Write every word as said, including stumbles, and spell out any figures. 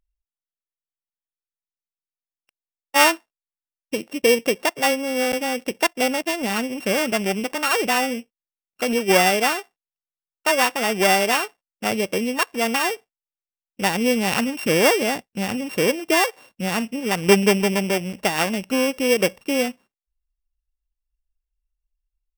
Ơ, thì thì thì thì cách đây, ơ, thì cách đây mấy tháng nhọ uống sữa trong bụng đâu có nói gì đâu, coi như huề đó, có qua có lại huề đó, rồi giờ tự nhiên mách ra nói là như nhà anh uống sữa vậy á, nhà anh uống sữa muốn chết, nhà anh cũng làm đùng, đùng, đùng, đùng, đùng, cạo này cưa kia, đục kia.